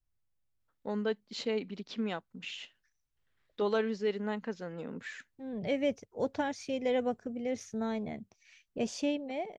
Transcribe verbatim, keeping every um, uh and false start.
Onda şey birikim yapmış. Dolar üzerinden kazanıyormuş. Hmm, evet, o tarz şeylere bakabilirsin aynen. Ya şey mi?